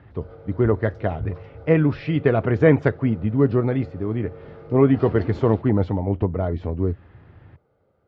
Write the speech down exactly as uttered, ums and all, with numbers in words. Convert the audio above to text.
di quello che accade è l'uscita e la presenza qui di due giornalisti, devo dire, non lo dico perché sono qui, ma insomma molto bravi, sono due